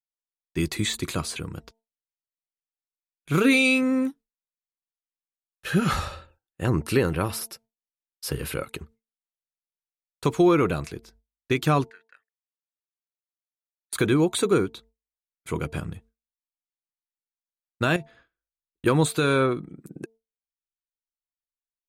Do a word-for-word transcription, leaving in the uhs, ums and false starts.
Det är tyst i klassrummet. Ring! Puh, äntligen rast, säger fröken. Ta på er ordentligt. Det är kallt ute. Ska du också gå ut? Frågar Penny. Nej, jag måste...